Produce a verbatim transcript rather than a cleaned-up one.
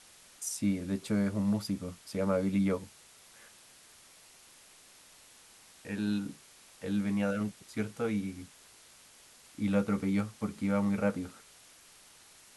Sí, de hecho es un músico, se llama Billy Joe. Él, él venía a dar un concierto y, y lo atropelló porque iba muy rápido.